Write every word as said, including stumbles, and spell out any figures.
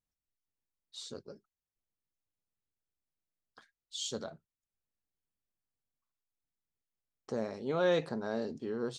是的，是的。对，因为可能比如说